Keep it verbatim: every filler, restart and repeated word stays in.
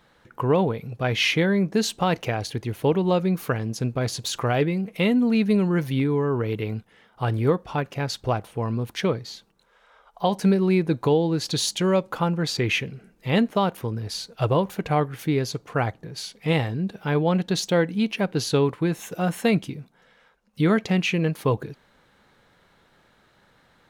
growing by sharing this podcast with your photo-loving friends and by subscribing and leaving a review or a rating on your podcast platform of choice. Ultimately, the goal is to stir up conversation and thoughtfulness about photography as a practice, and I wanted to start each episode with a thank you. Your attention and focus